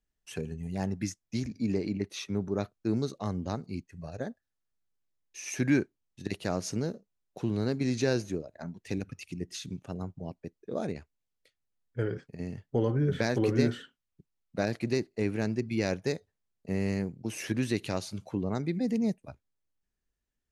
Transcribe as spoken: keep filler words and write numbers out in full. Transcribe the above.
söyleniyor. Yani biz dil ile iletişimi bıraktığımız andan itibaren sürü zekasını kullanabileceğiz diyorlar. Yani bu telepatik iletişim falan muhabbetleri var ya. Evet. e, Olabilir. belki de Olabilir. belki de evrende bir yerde e, bu sürü zekasını kullanan bir medeniyet var.